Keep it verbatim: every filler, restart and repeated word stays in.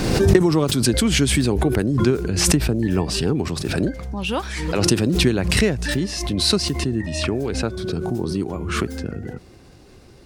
Et bonjour à toutes et tous, je suis en compagnie de Stéphanie Lancien. Bonjour Stéphanie. Bonjour. Alors Stéphanie, tu es la créatrice d'une société d'édition et ça tout d'un coup on se dit waouh chouette.